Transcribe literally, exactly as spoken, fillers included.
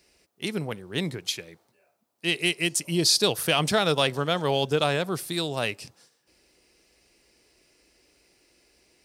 even when you're in good shape, it, it, it's you still feel. I'm trying to like remember. Well, did I ever feel like?